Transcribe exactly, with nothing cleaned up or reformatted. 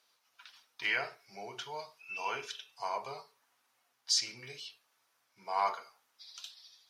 Der Motor läuft aber ziemlich mager.